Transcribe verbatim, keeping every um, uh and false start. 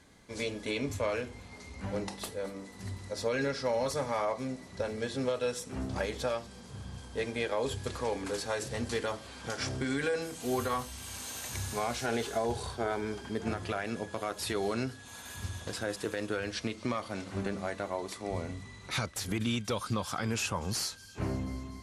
Wie in dem Fall. Und ähm, er soll eine Chance haben, dann müssen wir das Eiter irgendwie rausbekommen. Das heißt entweder per Spülen oder wahrscheinlich auch ähm, mit einer kleinen Operation. Das heißt eventuell einen Schnitt machen und den Eiter rausholen. Hat Willi doch noch eine Chance?